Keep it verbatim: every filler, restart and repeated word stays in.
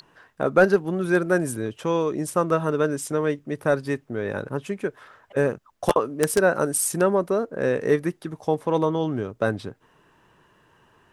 Ya bence bunun üzerinden izleniyor. Çoğu insan da hani bence sinemaya gitmeyi tercih etmiyor yani. Ha çünkü e, ko- mesela hani sinemada e, evdeki gibi konfor alanı olmuyor bence.